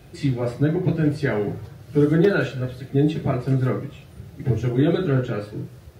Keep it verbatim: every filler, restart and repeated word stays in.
własnego potencjału, którego nie da się na pstryknięcie palcem zrobić. I potrzebujemy trochę czasu,